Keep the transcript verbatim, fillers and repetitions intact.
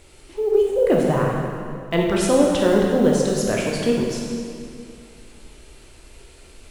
What do we think of that? And Priscilla turned to the list of special students.